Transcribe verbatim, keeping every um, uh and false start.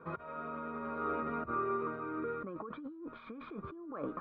美国之音时事经纬。